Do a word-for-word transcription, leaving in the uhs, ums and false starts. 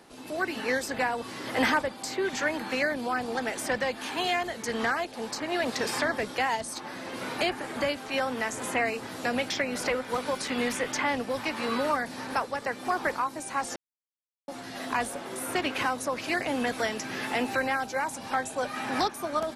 forty years ago and have a two-drink beer and wine limit, so they can deny continuing to serve a guest if they feel necessary. Now make sure you stay with Local two News at ten. We'll give you more about what their corporate office has to do as City Council here in Midland. And for now, Jurassic Park looks a little